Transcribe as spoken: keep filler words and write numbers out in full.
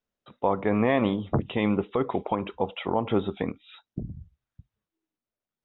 Bargnani became the focal point of Toronto's offense.